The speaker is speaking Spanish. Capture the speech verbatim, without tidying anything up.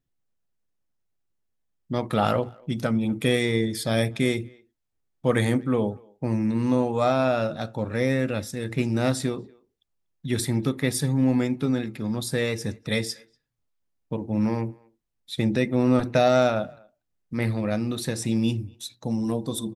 No, claro. Y también que sabes que, por ejemplo, cuando uno va a correr, a hacer gimnasio, yo siento que ese es un momento en el que uno se desestresa, porque uno siente que uno está mejorándose a sí mismo, es como un